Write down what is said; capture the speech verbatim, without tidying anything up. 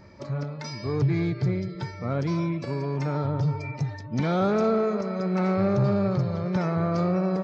বলিতে পারিব না, না না।